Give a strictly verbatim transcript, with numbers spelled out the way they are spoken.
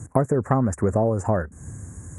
Arthur promised with all his heart.